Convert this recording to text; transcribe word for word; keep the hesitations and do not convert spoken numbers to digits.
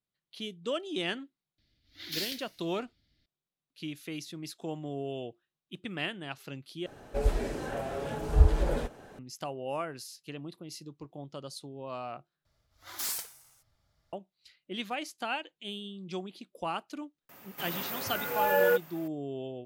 que Donnie Yen, grande ator, que fez filmes como Ip Man, né, a franquia Star Wars, que ele é muito conhecido por conta da sua... Ele vai estar em John Wick quatro. A gente não sabe qual é o nome do